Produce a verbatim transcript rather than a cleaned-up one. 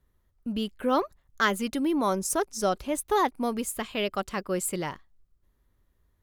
বিক্ৰম! আজি তুমি মঞ্চত যথেষ্ট আত্মবিশ্বাসেৰে কথা কৈছিলা!